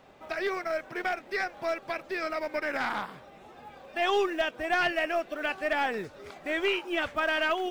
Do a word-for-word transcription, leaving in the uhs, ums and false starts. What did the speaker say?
y uno del primer tiempo del partido de La Bombonera. De un lateral al otro lateral. De Viña para Araújo.